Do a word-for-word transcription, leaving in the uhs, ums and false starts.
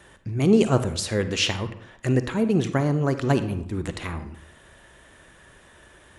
Many others heard the shout, and the tidings ran like lightning through the town.